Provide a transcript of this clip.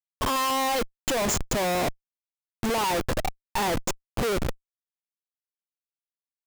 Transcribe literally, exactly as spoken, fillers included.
I just uh, like at him.